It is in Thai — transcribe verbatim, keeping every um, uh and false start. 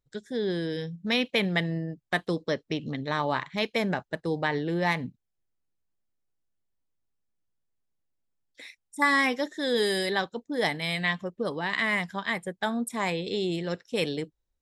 ก็คือไม่เป็นมันประตูเปิดปิดเหมือนเราอะให้เป็นแบบประตูบานเลื่อนใช่ก็คือเราก็เผื่อในอนาคตเผื่อว่าอ่าเขาอาจจะต้องใช้ไอ้รถเข็นหรือ